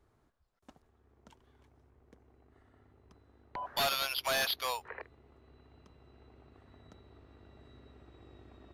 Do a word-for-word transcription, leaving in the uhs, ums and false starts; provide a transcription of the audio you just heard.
Madovens, my escort.